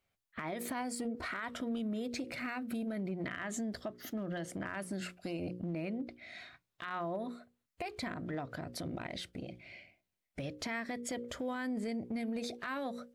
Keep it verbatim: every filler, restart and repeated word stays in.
Alpha-Sympathomimetika, wie man die Nasentropfen oder das Nasenspray nennt, auch Beta-Blocker zum Beispiel. Beta-Rezeptoren sind nämlich auch